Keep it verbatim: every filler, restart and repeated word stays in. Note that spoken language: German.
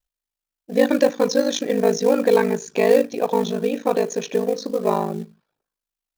Während der französischen Invasion gelang es Sckell, die Orangerie vor der Zerstörung zu bewahren.